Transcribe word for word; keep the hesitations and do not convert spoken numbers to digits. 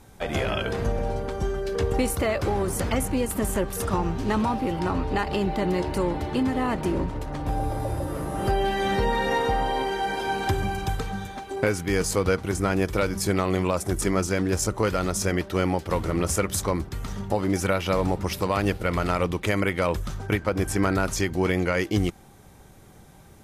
Vi ste uz S B S na srpskom, na mobilnom, na internetu i na radiju. S B S odaje priznanje tradicionalnim vlasnicima zemlje sa koje danas emitujemo program na srpskom. Ovim izražavamo poštovanje prema narodu Kemrigal, pripadnicima nacije Guringaj i njih.